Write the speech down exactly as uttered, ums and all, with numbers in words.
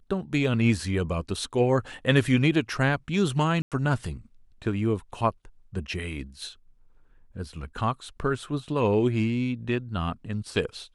Don't be uneasy about the score, and if you need a trap, use mine for nothing, till you have caught the jades." As Lecoq's purse was low, he did not insist.